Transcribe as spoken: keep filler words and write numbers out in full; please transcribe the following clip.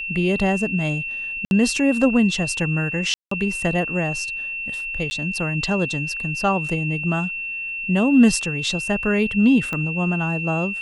Be it as it may, the mystery of the Winchester murder shall be set at rest, if patience or intelligence can solve the enigma. No mystery shall separate me from the woman I love.